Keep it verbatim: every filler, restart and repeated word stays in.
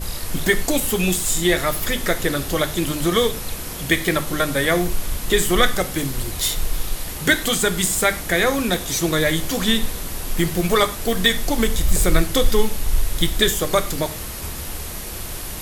bekoso musiera Afrika kenantola kinzonzolo bekena kulanda yau kezola kapemiki beto zabisaka yau na kizunga ya Ituri pimpumbola kode kome kitisa na ntoto kiteswa batu